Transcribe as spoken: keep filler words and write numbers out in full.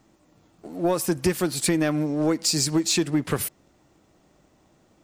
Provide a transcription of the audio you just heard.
what's the difference between them? Which is which should we prefer?